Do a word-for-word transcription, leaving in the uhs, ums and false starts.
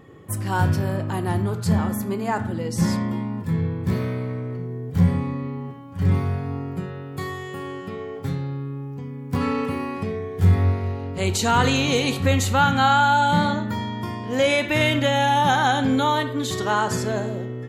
Karte einer Nutte aus Minneapolis. Hey Charlie, ich bin schwanger, lebe in der neunten Straße.